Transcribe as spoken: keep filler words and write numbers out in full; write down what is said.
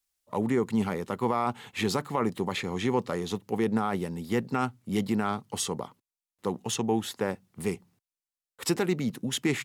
Audiokniha je taková, že za kvalitu vašeho života je zodpovědná jen jedna jediná osoba. Tou osobou jste vy. Chcete-li být úspěšní,